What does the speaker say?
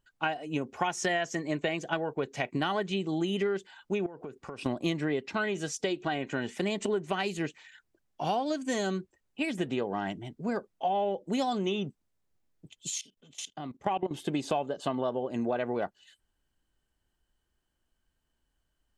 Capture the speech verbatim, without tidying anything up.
I, you know, process and, and things. I work with technology leaders. We work with personal injury attorneys, estate planning attorneys, financial advisors. All of them. Here's the deal, Ryan, man. We're all, we all need um, problems to be solved at some level in whatever we are.